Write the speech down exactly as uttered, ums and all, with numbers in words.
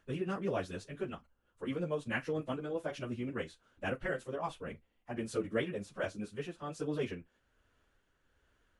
But he did not realize this and could not. For even the most natural and fundamental affection of the human race, that of parents for their offspring, had been so degraded and suppressed in this vicious Han civilization